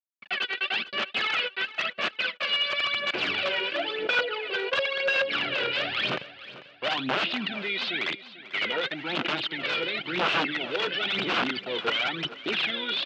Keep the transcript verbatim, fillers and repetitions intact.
From Washington, D C, the American Broadcasting Company brings you the award-winning interview program, Issues